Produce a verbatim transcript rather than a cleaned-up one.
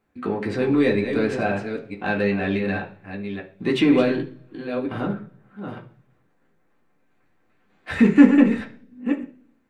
Como que soy muy adicto a esa adrenalina. De hecho, igual, ajá, ajá.